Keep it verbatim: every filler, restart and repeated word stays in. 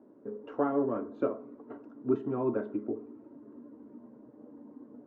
trial run. So wish me all the best, people.